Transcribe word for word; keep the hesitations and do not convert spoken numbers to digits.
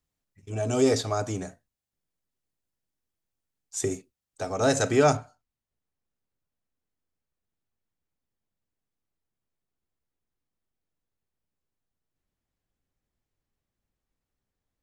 Y una novia que se llamaba Tina. Sí. ¿Te acordás de esa piba?